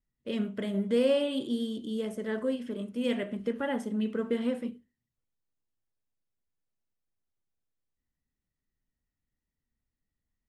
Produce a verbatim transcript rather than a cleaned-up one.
emprender y, y hacer algo diferente y de repente para ser mi propia jefe.